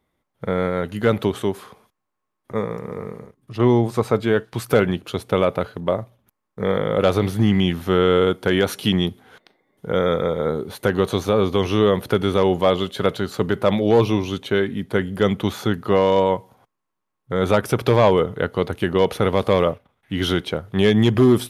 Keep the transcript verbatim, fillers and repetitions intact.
e, gigantusów. E, żył w zasadzie jak pustelnik przez te lata chyba. E, razem z nimi w tej jaskini. E, z tego, co za, zdążyłem wtedy zauważyć, raczej sobie tam ułożył życie i te gigantusy go e, zaakceptowały jako takiego obserwatora ich życia. Nie, nie były w,